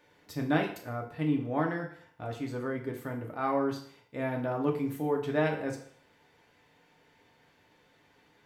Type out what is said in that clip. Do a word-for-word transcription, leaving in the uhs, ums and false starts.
tonight. Uh, Penny Warner, uh, she's a very good friend of ours, and uh, looking forward to that as